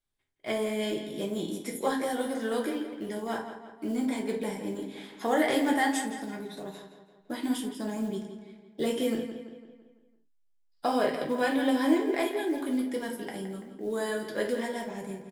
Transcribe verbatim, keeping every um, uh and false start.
آآ يعني يتفقوها كده راجل لراجل، اللي هو إن أنت هتجيب لها يعني حوار القايمة ده أنا مش مقتنعة بيه بصراحة، وإحنا مش مقتنعين بيه، لكن آه، بابا قال له: "لو هنعمل قايمة ممكن نكتبها في القايمة و وتبقى تجيبها لها بعدين."